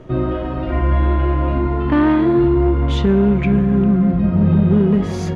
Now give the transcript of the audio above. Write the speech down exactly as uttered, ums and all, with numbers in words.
And children, listen.